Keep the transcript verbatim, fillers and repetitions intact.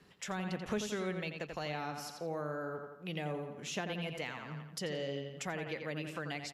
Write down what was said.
trying to push through and make the playoffs, or, you know, shutting it down to try to get ready for next